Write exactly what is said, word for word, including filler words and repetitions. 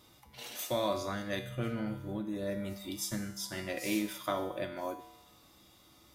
Vor seiner Krönung wurde er mit Wissen seiner Ehefrau ermordet.